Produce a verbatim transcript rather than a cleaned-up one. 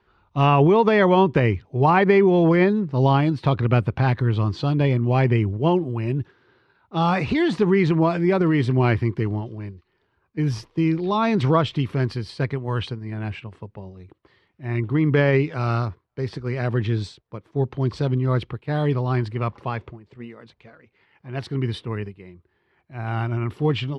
Uh, will they or won't they? Why they will win, the Lions, talking about the Packers on Sunday, and why they won't win. Uh, here's the reason why. The other reason why I think they won't win is the Lions' rush defense is second worst in the National Football League. And Green Bay uh, basically averages, what, four point seven yards per carry. The Lions give up five point three yards a carry. And that's going to be the story of the game. And unfortunately,